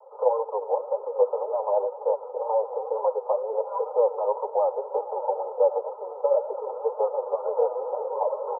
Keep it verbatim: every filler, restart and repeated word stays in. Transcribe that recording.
Două lucruri bune pentru toată lumea, mai ales că firma este o firmă de familie, cred că un lucru bun atât pentru comunitatea din țara, cât și special pentru noi.